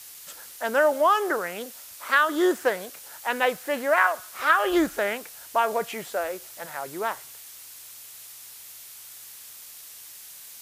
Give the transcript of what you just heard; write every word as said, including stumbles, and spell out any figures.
And they're wondering how you think, and they figure out how you think by what you say and how you act.